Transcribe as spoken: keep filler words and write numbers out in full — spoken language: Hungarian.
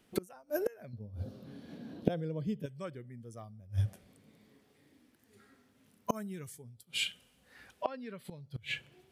Az ámen nem baj. Remélem a hited nagyobb, mint az ámened. Annyira fontos. Annyira fontos.